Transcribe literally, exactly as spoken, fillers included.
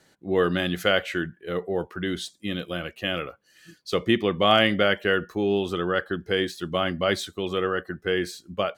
were manufactured or produced in Atlantic Canada. So people are buying backyard pools at a record pace. They're buying bicycles at a record pace. But